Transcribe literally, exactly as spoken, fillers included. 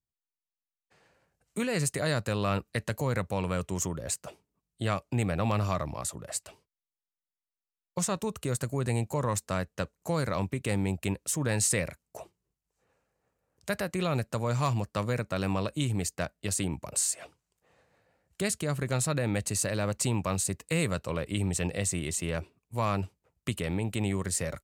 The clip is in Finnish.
Yleisesti ajatellaan, että koira polveutuu sudesta, ja nimenomaan harmaasudesta. Osa tutkijoista kuitenkin korostaa, että koira on pikemminkin suden serkku. Tätä tilannetta voi hahmottaa vertailemalla ihmistä ja simpanssia. Keski-Afrikan sademetsissä elävät simpanssit eivät ole ihmisen esi-isiä, vaan pikemminkin juuri serkkuja.